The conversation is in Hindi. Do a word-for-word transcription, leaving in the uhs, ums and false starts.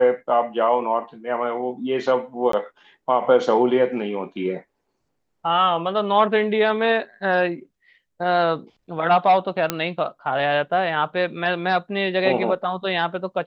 आप जाओ नॉर्थ इंडिया में, वो ये सब वहाँ पे सहूलियत नहीं होती है। हाँ मतलब नॉर्थ इंडिया में अ, अ, वड़ा पाव तो खैर नहीं खा- खाया जाता है यहाँ पे। मैं मैं अपनी जगह की हम्म बताऊं तो यहाँ पे तो